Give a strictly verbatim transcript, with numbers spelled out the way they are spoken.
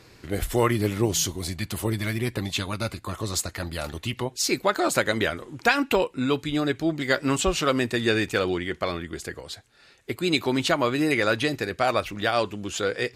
Fuori del rosso, cosiddetto fuori della diretta, mi diceva guardate qualcosa sta cambiando, tipo? Sì, qualcosa sta cambiando. Tanto l'opinione pubblica, non sono solamente gli addetti ai lavori che parlano di queste cose, e quindi cominciamo a vedere che la gente ne parla sugli autobus e